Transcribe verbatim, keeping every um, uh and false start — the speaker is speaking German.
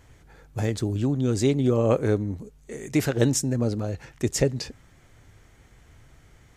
weil so Junior, Senior, ähm, Differenzen, nennen wir es mal, dezent